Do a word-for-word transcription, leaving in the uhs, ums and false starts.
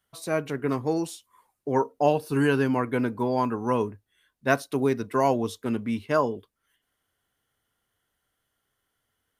sides are going to host, or all three of them are going to go on the road. That's the way the draw was going to be held.